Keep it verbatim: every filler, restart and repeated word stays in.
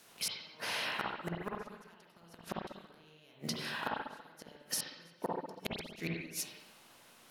when railroads had to close unfortunately, and uh, sorts of industries